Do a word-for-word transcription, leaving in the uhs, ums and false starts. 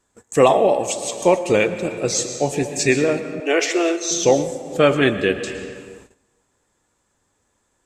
Flower of Scotland als offizieller National Song verwendet.